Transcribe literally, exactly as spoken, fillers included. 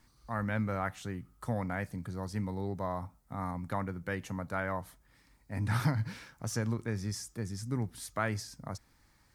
I remember actually calling Nathan because I was in Mooloolaba um, going to the beach on my day off, and I said, look, there's this there's this little space. I